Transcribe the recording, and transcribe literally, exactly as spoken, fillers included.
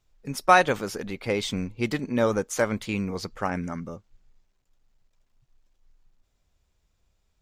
In spite of his education, he didn't know that seventeen was a prime number.